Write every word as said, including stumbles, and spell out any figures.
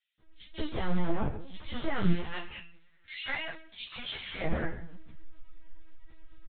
Sit down now. Sit down, Mac. Share.